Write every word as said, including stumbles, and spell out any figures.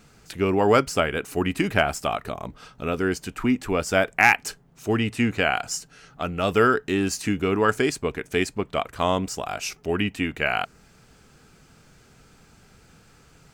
to go to our website at forty-two cast dot com. Another is to tweet to us at, at forty-two cast. Another is to go to our Facebook at facebook dot com slash forty-two cast.